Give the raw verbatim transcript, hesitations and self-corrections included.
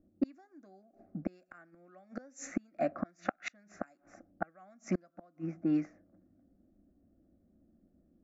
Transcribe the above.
Even though they are no longer seen at construction sites around Singapore these days.